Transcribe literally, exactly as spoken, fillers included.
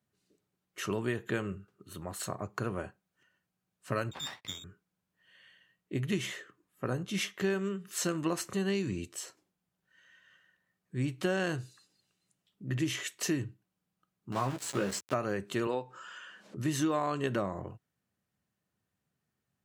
člověkem z masa a krve, Františkem. I když Františkem jsem vlastně nejvíc. Víte, když chci, mám své staré tělo vizuálně dál.